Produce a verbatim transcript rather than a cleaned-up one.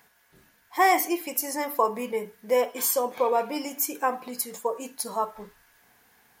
Hence, if it isn't forbidden, there is some probability amplitude for it to happen.